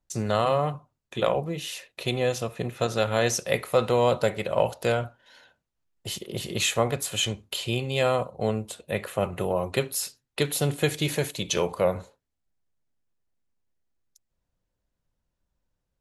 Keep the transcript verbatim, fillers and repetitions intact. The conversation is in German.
nah, glaube ich. Kenia ist auf jeden Fall sehr heiß. Ecuador, da geht auch der. Ich, ich, ich schwanke zwischen Kenia und Ecuador. Gibt's, gibt's einen fünfzig fünfzig Joker?